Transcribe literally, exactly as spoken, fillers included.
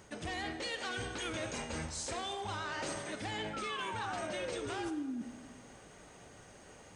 You can't get under it, so wise. You can't get around it, you must.